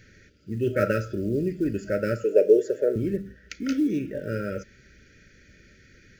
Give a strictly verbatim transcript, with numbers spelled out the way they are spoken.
e do cadastro único e dos cadastros da Bolsa Família. E as